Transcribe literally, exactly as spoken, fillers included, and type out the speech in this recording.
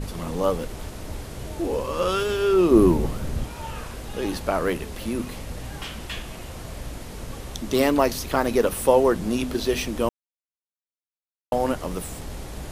I love it. Whoa! Look, he's about ready to puke. Dan likes to kind of get a forward knee position going of the